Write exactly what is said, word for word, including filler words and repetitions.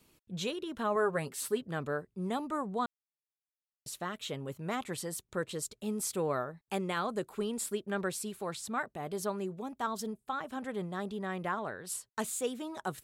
J D Power ranks Sleep Number number one satisfaction with mattresses purchased in-store. And now the Queen Sleep Number C four Smart Bed is only one thousand five hundred ninety-nine dollars, a saving of